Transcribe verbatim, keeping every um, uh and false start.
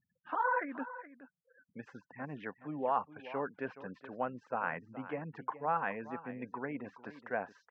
Hide! Missus Tanager flew off a short distance to one side and began to cry as if in the greatest distress.